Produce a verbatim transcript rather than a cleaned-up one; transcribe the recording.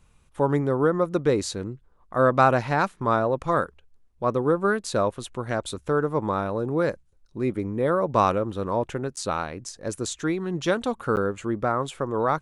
forming the rim of the basin, are about a half mile apart, while the river itself is perhaps a third of a mile in width, leaving narrow bottoms on alternate sides as the stream in gentle curves rebounds from the rocky